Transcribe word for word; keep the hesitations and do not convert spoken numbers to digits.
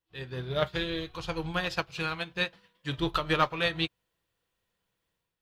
Eh, desde hace cosa de un mes aproximadamente, YouTube cambió la polémica.